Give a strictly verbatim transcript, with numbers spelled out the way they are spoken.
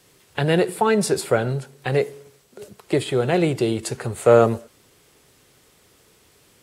And then it finds its friend and it gives you an L E D to confirm